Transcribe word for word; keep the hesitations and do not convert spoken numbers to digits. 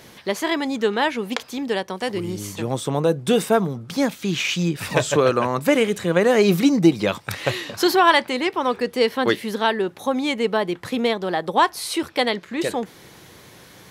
La cérémonie d'hommage aux victimes de l'attentat de oui, Nice. Durant son mandat, deux femmes ont bien fait chier François Hollande, Valérie Trierweiler et Evelyne Delia. Ce soir à la télé, pendant que T F un oui. diffusera le premier débat des primaires de la droite sur Canal plus, Cal- on